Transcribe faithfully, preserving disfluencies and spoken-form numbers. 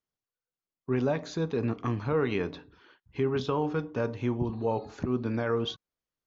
Relaxed and unhurried, he resolved that he would walk through the narrow streets.